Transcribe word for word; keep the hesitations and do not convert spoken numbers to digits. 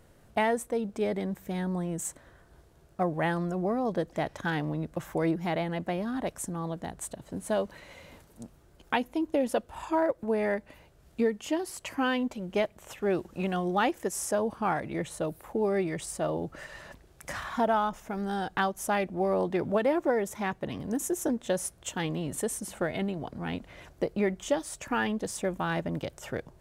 as they did in families around the world at that time, when you, before you had antibiotics and all of that stuff. And so I think there's a part where you're just trying to get through. You know, life is so hard. You're so poor, you're so cut off from the outside world, or whatever is happening. And this isn't just Chinese, this is for anyone, right? That you're just trying to survive and get through.